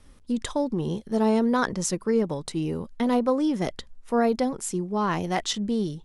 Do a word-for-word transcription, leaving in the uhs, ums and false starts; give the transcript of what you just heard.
You told me that I am not disagreeable to you, and I believe it, for I don't see why that should be.